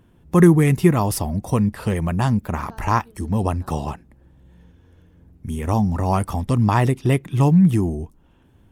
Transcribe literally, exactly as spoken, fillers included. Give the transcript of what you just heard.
บริเวณที่เราสองคนเคยมานั่งกราบพระอยู่เมื่อวันก่อนมีร่องรอยของต้นไม้เล็กๆล้มอยู่